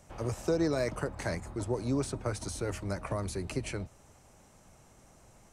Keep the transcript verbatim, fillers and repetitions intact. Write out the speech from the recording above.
of a thirty layer crepe cake was what you were supposed to serve from that crime scene kitchen.